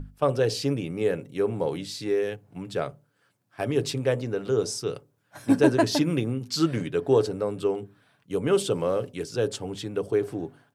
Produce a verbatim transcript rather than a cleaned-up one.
放在心里面有某一些我们讲还没有清干净的垃圾，你在这个心灵之旅的过程当中有没有什么也是在重新的恢复